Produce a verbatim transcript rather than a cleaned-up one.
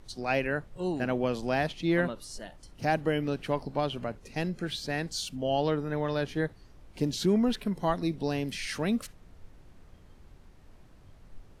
lighter Ooh, than it was last year. I'm upset. Cadbury milk chocolate bars are about ten percent smaller than they were last year. Consumers can partly blame shrink